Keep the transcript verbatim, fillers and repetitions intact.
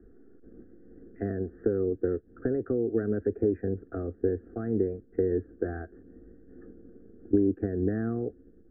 And so the clinical ramifications of this finding is that we can now